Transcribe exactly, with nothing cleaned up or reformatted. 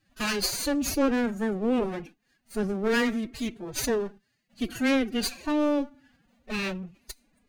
has some sort of reward for the worthy people. So he created this whole um,